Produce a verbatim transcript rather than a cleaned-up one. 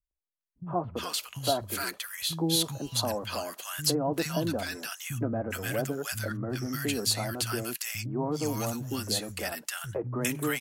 Hospitals, Hospitals factories, factories, schools, schools, and power, and power plants, plants, they all depend, they all depend on, you. on you. No matter, no the, matter weather, the weather, emergency, emergency or time, or time of day, you're the, you're one, the ones who get it done. At Grainger,